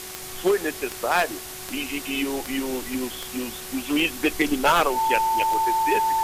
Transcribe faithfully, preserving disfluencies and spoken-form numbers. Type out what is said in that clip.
foi necessário e, e, e, o, e, o, e, os, e, os, e os juízes determinaram que assim acontecesse,